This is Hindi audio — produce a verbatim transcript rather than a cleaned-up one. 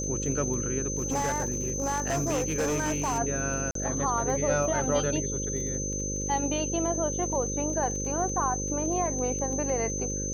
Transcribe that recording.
कोचिंग का बोल रही है, तो कोचिंग क्या करेगी? एमबीए की करेगी या एमएस हाँ, करेगी या अब्रॉड जाने की सोच रही है? एमबीए की मैं सोच रही कोचिंग करती हूँ, साथ में ही एडमिशन भी ले लेती हूँ।